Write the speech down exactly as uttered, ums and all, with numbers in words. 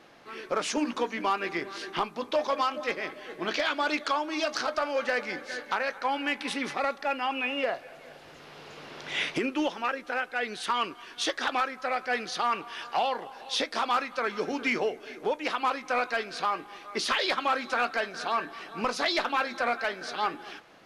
रसूल को भी मानेंगे। हम बुतों को मानते हैं, उन्हें क्या हमारी कौमियत खत्म हो जाएगी। अरे कौम में किसी फर्द का नाम नहीं है। हिंदू हमारी तरह का इंसान, सिख हमारी तरह का इंसान, और सिख हमारी तरह यहूदी हो वो भी हमारी तरह का इंसान, ईसाई हमारी तरह का इंसान, मरज़ई हमारी तरह का इंसान,